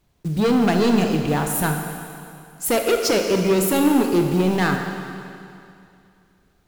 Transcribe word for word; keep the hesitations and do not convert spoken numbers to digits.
Bien ma yenya eduasa. Se eche eduasa no mu ebien na